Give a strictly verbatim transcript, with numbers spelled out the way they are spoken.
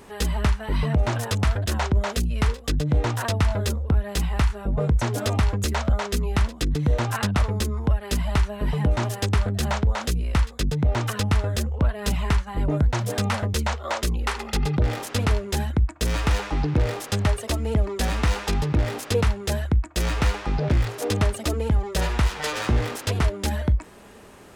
I have, I have what I want, I want you. I want what I have, I want and I want to own you. I own what I have, I have what I want, I want you. I want what I have, I want and I want to own you. Mirumba, danza con mirumba, mirumba, danza con mirumba, mirumba,